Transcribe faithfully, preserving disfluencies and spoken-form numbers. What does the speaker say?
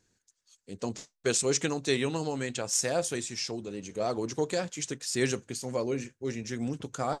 Então, pessoas que não teriam normalmente acesso a esse show da Lady Gaga, ou de qualquer artista que seja, porque são valores, hoje em dia, muito caros,